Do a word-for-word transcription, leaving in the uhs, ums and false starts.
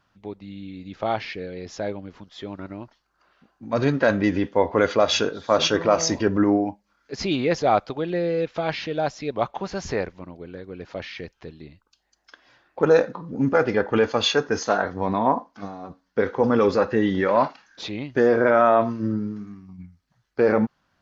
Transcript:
tipo di, di fasce e sai come funzionano? Ma tu intendi tipo quelle flasce- fasce Sono... classiche blu? Sì, esatto, quelle fasce elastiche, ma a cosa servono quelle, quelle fascette lì? Quelle, in pratica quelle fascette servono, eh, per come le ho usate io, Sì? per, ehm, per